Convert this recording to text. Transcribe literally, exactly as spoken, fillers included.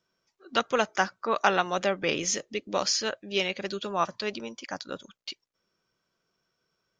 Dopo l'attacco alla Mother Base, Big Boss viene creduto morto e dimenticato da tutti.